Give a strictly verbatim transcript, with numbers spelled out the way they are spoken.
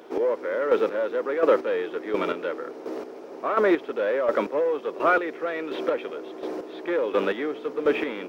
warfare as it has every other phase of human endeavor. Armies today are composed of highly trained specialists, skilled in the use of the machine